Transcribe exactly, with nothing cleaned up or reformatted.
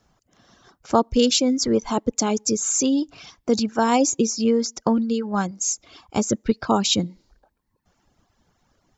For patients with hepatitis C, the device is used only once, as a precaution.